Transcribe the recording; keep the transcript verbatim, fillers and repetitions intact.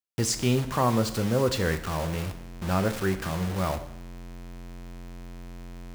His scheme promised a military colony, not a free commonwealth.